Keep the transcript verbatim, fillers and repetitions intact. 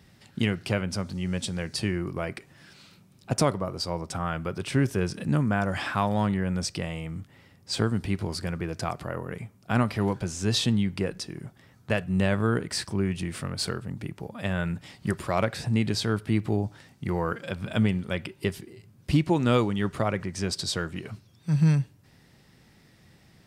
You know, Kevin, something you mentioned there too, like I talk about this all the time, but the truth is no matter how long you're in this game, serving people is going to be the top priority. I don't care what position you get to. That never excludes you from serving people. And your products need to serve people. Your, I mean, like if people know when your product exists to serve you. Mm-hmm.